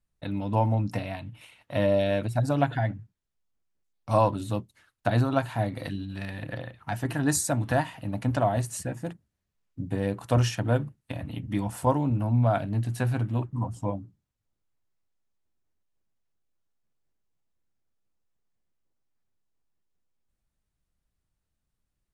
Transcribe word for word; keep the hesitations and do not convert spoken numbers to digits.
الموضوع ممتع يعني. آه بس عايز اقول لك حاجه. اه بالظبط. كنت عايز اقول لك حاجه ال- على فكره لسه متاح انك انت لو عايز تسافر بقطار الشباب، يعني بيوفروا ان هم ان انت تسافر الاقصر واسوان.